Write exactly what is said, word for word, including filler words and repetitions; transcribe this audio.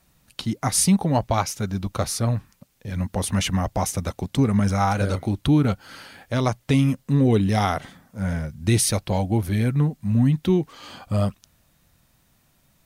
que, assim como a pasta de educação, eu não posso mais chamar a pasta da cultura, mas a área é. da cultura, ela tem um olhar é, desse atual governo muito uh,